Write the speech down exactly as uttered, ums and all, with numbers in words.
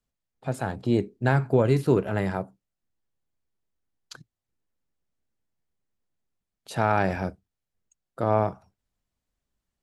ภาษาอังกฤษน่ากลัวที่สุดอะไรครับใช่ครับก็